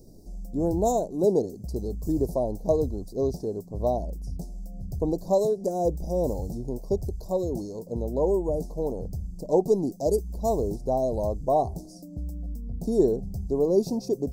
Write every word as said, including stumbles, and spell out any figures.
You are not limited to the predefined color groups Illustrator provides. From the Color Guide panel, you can click the color wheel in the lower right corner to open the Edit Colors dialog box. Here, the relationship between